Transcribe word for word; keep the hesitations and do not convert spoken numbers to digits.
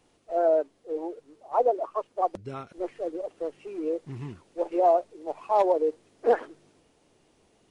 على الأخص بعد مسألة أساسية وهي محاولة